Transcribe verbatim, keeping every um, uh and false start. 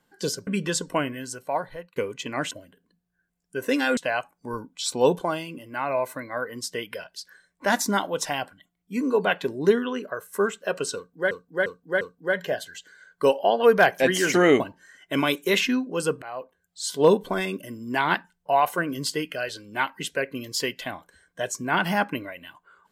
Just be disappointed is if our head coach and our disappointed. The thing I would staff were slow playing and not offering our in-state guys. That's not what's happening. You can go back to literally our first episode, Red, Red, Red, Redcasters. Go all the way back three That's years true. ago. And my issue was about slow playing and not offering in-state guys and not respecting in-state talent. That's not happening right now.